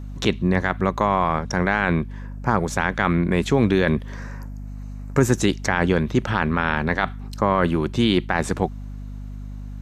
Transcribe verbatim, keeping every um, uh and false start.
กิจนะครับแล้วก็ทางด้านภาคอุตสาหกรรมในช่วงเดือนพฤศจิกายนที่ผ่านมานะครับก็อยู่ที่แปดสิบหก